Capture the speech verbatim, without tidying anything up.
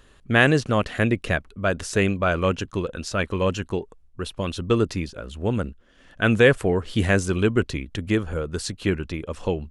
Man is not handicapped by the same biological and psychological responsibilities as woman, and therefore he has the liberty to give her the security of home.